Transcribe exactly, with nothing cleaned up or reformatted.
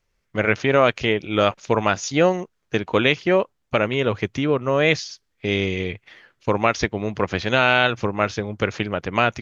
Me refiero a que la formación del colegio, para mí el objetivo no es eh, formarse como un profesional, formarse en un perfil matemático.